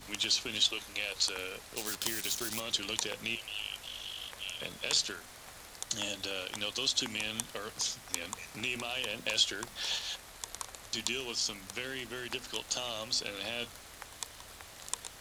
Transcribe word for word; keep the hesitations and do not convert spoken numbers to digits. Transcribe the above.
We just finished looking at, uh, over a period of three months, we looked at Nehemiah and Esther. And, uh, you know, those two men, or yeah, Nehemiah and Esther, to deal with some very, very difficult times, and had